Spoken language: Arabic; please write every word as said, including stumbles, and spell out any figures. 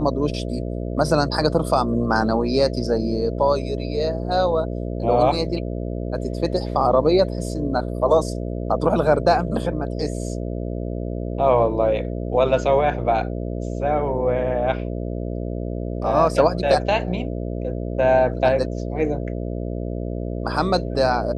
محمد رشدي مثلا حاجة ترفع من معنوياتي زي طاير يا هوا. الأغنية اه دي هتتفتح في عربية تحس إنك خلاص هتروح الغردقة من غير ما تحس. اه والله. ولا سواح بقى. سواح. آه اه سواح دي كانت بتاعت بتاعت مين؟ كانت بتاعت بتاعت اسمه ايه ده؟ محمد